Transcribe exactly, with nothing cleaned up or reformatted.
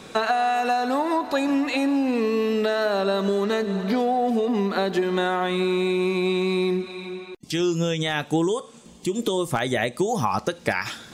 آل لوط إنا لمنجوهم أجمعين. Trừ người nhà của Lút, chúng tôi phải giải cứu họ tất cả.